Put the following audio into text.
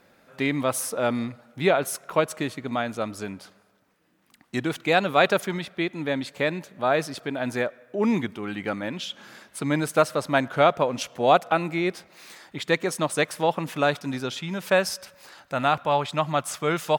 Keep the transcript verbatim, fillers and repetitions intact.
dem, was ähm, wir als Kreuzkirche gemeinsam sind. Ihr dürft gerne weiter für mich beten. Wer mich kennt, weiß, ich bin ein sehr ungeduldiger Mensch. Zumindest das, was meinen Körper und Sport angeht. Ich stecke jetzt noch sechs Wochen vielleicht in dieser Schiene fest. Danach brauche ich nochmal zwölf Wochen